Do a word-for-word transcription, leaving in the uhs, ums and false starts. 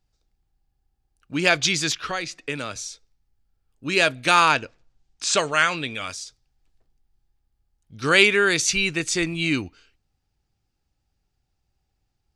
We have Jesus Christ in us. We have God surrounding us. Greater is he that's in you.